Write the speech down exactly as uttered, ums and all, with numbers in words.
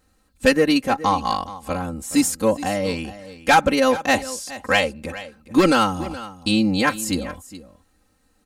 Federica R, Francisco A, Gabriel S, Greg, Gunnar, Ignacio.